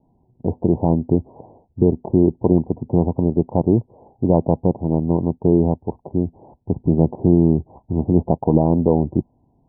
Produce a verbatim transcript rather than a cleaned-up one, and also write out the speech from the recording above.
estresante ver que, por ejemplo, tú te vas a cambiar de carril y la otra persona no, no te deja porque pues piensa que uno se le está colando a un tipo